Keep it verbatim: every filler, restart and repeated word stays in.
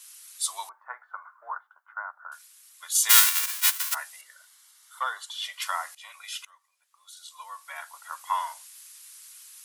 so it would take some force to trap her. But Sarah had an idea. First, she tried gently stroking the goose's lower back with her palm.